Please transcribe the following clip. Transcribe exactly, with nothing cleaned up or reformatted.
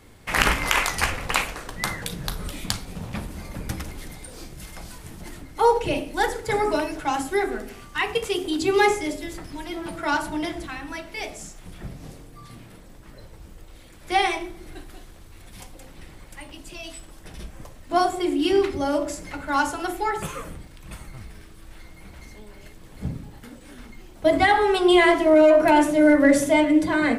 Okay, let's pretend we're going across the river. I could take each of my sisters one at across one at a time like this. Then I could take both of you blokes across on the fourth. But that would mean you have to row across the river seven times.